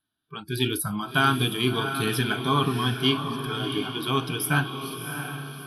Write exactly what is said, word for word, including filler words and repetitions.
Pronto si lo están matando, yo digo, quédese en la torre un momentico, mientras ayudan los otros, están.